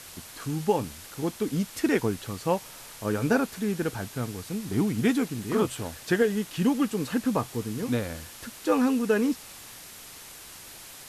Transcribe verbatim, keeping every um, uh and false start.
두 번, 그것도 이틀에 걸쳐서 어, 연달아 트레이드를 발표한 것은 매우 이례적인데요. 그렇죠. 제가 이 기록을 좀 살펴봤거든요. 네. 특정 한 구단이